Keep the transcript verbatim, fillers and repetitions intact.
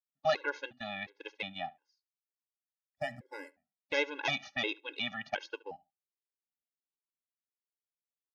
What did Griffin do to defend Giannis? Take the paint. Gave him eight feet whenever he touched the ball.